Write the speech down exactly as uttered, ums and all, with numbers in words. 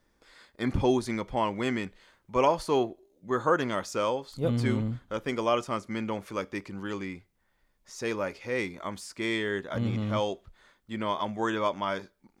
imposing upon women, but also we're hurting ourselves yep. too. Mm-hmm. I think a lot of times men don't feel like they can really say like, hey, I'm scared. I mm-hmm. need help. You know, I'm worried about my